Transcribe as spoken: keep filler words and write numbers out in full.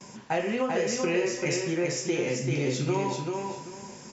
I really want to experience experience stay at D H, you know